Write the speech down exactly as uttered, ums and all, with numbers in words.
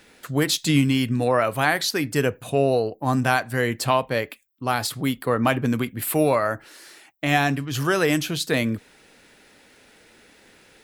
Which do you need more of? I actually did a poll on that very topic last week, or it might have been the week before, and it was really interesting.